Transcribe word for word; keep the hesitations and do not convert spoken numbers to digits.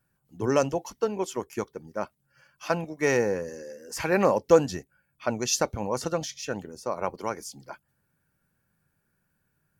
논란도 컸던 것으로 기억됩니다. 한국의 사례는 어떤지 한국의 시사평론가 서정식 씨 연결해서 알아보도록 하겠습니다.